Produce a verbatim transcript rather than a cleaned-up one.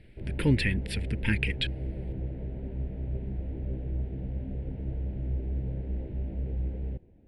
the contents of the packet.